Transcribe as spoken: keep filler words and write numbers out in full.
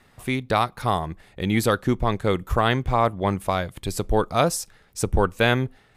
coffee dot com and use our coupon code crime pod fifteen to support us, support them,